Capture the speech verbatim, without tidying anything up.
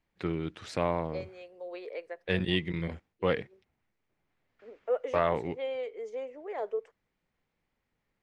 de tout ça. euh, Énigme, oui, exactement. Énigme. Ouais. Mhm. Euh, j'ai Bah, aussi, ou- j'ai j'ai joué à d'autres